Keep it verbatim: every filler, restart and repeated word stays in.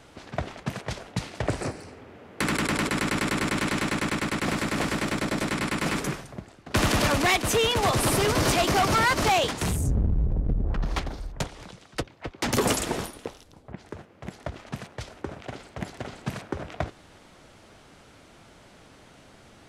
The red team will soon take over a base.